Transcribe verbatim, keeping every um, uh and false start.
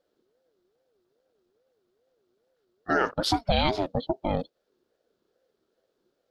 Ah, com certeza, com certeza.